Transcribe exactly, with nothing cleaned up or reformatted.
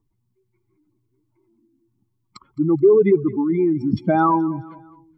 The nobility of the Bereans is found